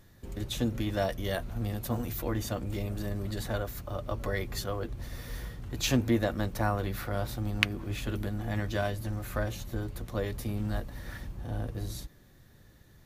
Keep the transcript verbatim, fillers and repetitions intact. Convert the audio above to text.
It shouldn't be that yet. I mean, it's only forty-something games in. We just had a, a break, so it it shouldn't be that mentality for us. I mean, we, we should have been energized and refreshed to, to play a team that uh, is